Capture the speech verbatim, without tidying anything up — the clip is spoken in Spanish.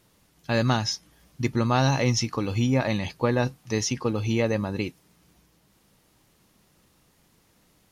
Además, diplomada en Psicología en la Escuela de Psicología de Madrid.